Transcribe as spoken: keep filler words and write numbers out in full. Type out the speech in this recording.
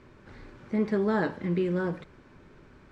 than to love and be loved.